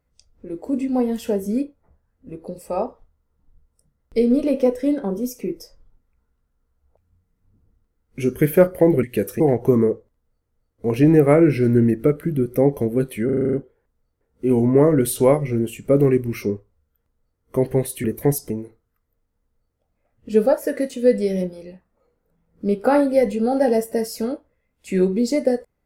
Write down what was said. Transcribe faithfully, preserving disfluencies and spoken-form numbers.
Le coût du moyen choisi, le confort. Émile et Catherine en discutent. Je préfère prendre le Catherine en commun. En général, je ne mets pas plus de temps qu'en voiture, et au moins le soir, je ne suis pas dans les bouchons. Qu'en penses-tu, les Transprines? Je vois ce que tu veux dire, Émile. Mais quand il y a du monde à la station, tu es obligé d'attendre.